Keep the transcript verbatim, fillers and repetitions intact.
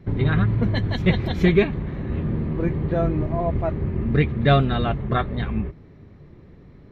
Ingat ha? Sige. Breakdown opat. Breakdown alat beratnya